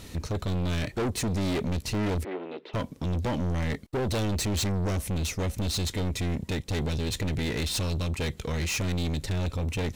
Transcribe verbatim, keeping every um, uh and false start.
and click on that. Go to the material view on the top, on the bottom right, scroll down to see roughness. Roughness is going to dictate whether it's going to be a solid object or a shiny metallic object.